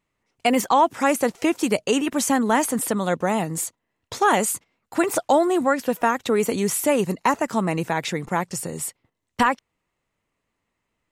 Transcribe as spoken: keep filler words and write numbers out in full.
And is all priced at fifty to eighty percent less than similar brands. Plus, Quince only works with factories that use safe and ethical manufacturing practices. Pack